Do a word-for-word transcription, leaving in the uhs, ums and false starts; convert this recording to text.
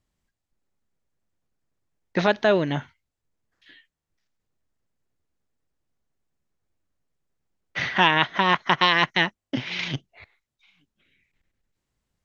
Te falta una.